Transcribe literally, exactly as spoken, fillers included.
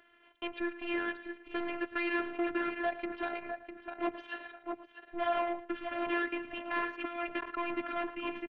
Interference, sending the freedom for the second time. Whoops, whoops, now the folder is the asteroid that's going to cause the